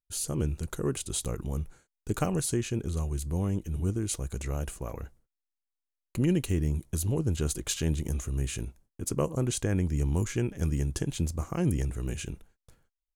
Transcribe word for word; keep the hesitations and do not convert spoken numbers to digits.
summon the courage to start one, the conversation is always boring and withers like a dried flower. Communicating is more than just exchanging information. It's about understanding the emotion and the intentions behind the information.